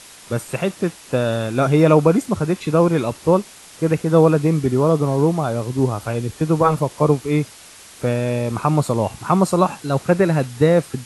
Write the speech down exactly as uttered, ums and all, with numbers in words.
بس حته آه، لا هي لو باريس ما خدتش دوري الابطال كده كده ولا ديمبلي ولا دوناروما هياخدوها، فهيبتدوا بقى نفكروا في ايه، في محمد صلاح. محمد صلاح لو خد الهداف